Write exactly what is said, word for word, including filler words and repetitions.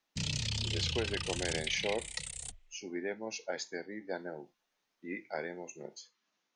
Después de comer en Shore, subiremos a Esterri d'Àneu y haremos noche.